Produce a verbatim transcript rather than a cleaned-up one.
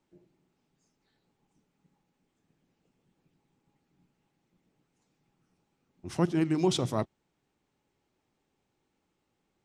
Unfortunately, most of our